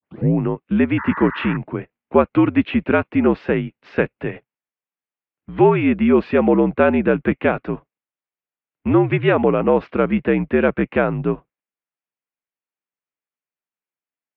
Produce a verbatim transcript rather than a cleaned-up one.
uno. Levitico cinque, quattordici sei, sette. Voi ed io siamo lontani dal peccato. Non viviamo la nostra vita intera peccando.